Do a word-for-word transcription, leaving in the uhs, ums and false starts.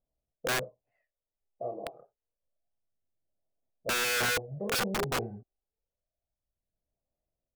Euh, alors, euh, boum, boum, boum.